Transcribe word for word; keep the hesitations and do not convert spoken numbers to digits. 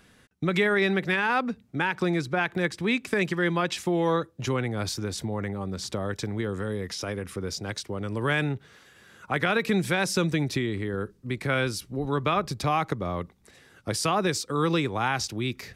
McGarry and McNabb, Mackling is back next week. Thank you very much for joining us this morning on The Start, and we are very excited for this next one. And Loren, I got to confess something to you here, because what we're about to talk about, I saw this early last week